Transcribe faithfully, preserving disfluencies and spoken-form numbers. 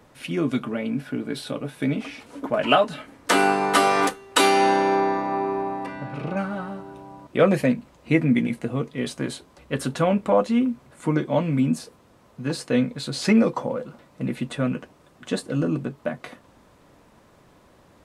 feel the grain through this sort of finish. Quite loud. The only thing hidden beneath the hood is this. It's a tone party. Fully on means this thing is a single coil. And if you turn it just a little bit back,